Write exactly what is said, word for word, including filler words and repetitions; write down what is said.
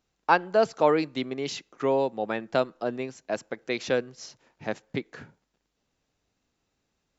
underscoring diminished growth momentum, earnings expectations have peaked.